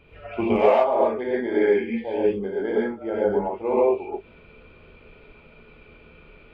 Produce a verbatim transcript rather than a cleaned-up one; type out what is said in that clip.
Su trabajo de fe, de lisa independencia, le demostró su